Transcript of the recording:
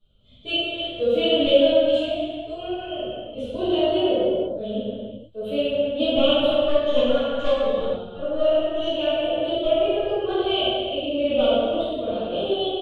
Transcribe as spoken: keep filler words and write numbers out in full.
ठीक। तो फिर लेकर पूछे तुम स्कूल जाती हो कहीं? तो फिर ये बात सुनकर छोना चौंक उठा और बोला मैं नहीं जाती, मुझे पढ़ने का तो मन है लेकिन मेरे बाबू मुझको पढ़ाते नहीं है।